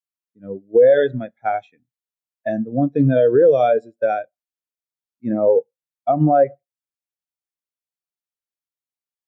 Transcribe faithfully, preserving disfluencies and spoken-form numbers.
You know, where is my passion? And the one thing that I realized is that, you know, I'm like,